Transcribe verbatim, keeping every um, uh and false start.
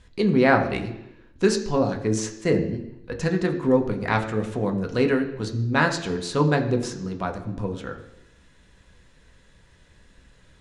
In reality, this Polak is thin, a tentative groping after a form that later was mastered so magnificently by the composer.